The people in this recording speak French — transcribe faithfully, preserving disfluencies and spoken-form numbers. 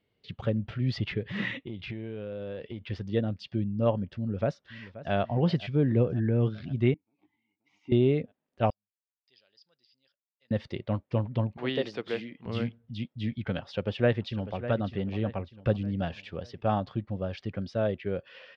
qui prennent plus et que et que euh, et que ça devienne un petit peu une norme et que tout le monde le fasse. Euh, en gros, si tu veux, leur, leur idée, c'est alors déjà laisse-moi définir N F T dans, le- dans, le- dans le Oui, s'il te contexte plaît. du, Ouais, ouais. du, du, du e-commerce. Tu vois, parce que là, effectivement, on parle pas d'un P N G, on parle pas d'une image, tu vois. C'est pas un truc qu'on va acheter comme ça et que